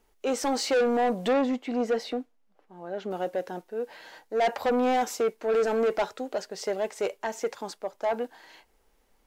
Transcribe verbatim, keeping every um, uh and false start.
essentiellement deux utilisations. Enfin, voilà, je me répète un peu. La première, c'est pour les emmener partout, parce que c'est vrai que c'est assez transportable.